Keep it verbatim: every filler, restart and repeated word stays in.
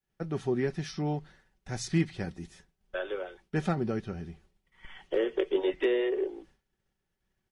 دو فوریتش رو تصویب کردید. بله بله. بفهمید آقای طاهری. ببینید